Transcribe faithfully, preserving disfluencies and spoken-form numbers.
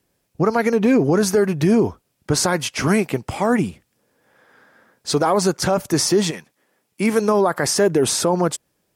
What am I going to do? What is there to do besides drink and party? So that was a tough decision. Even though, like I said, there's so much